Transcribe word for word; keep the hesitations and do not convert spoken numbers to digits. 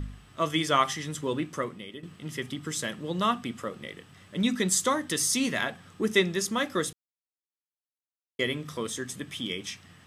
of these oxygens will be protonated and fifty percent will not be protonated. And you can start to see that within this microspace, getting closer to the pH